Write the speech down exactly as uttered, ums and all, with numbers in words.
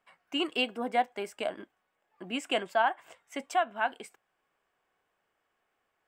तीन एक दो हजार तेईस के बीस के अनुसार शिक्षा विभाग